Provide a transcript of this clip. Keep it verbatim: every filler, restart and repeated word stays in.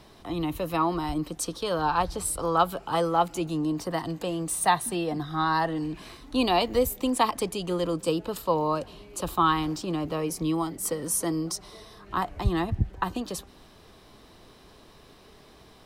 you know, for Velma in particular, I just love, I love digging into that and being sassy and hard, and, you know, there's things I had to dig a little deeper for to find, you know, those nuances. And I, you know, I think just